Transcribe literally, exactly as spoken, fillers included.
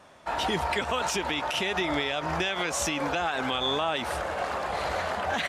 You've got to be kidding me. I've never seen that in my life.